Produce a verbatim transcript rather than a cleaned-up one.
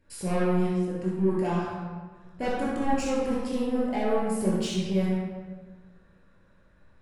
Sorry, said the Gruagach, that the daughter of the king of Erin sent you here.